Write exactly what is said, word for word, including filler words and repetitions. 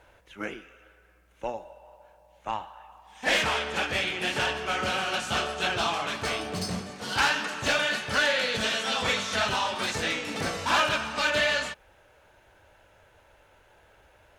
three, four, five. Hey, Montabine and Admiral, a Sultan or a Queen, and to his praises we shall always sing. Our look for his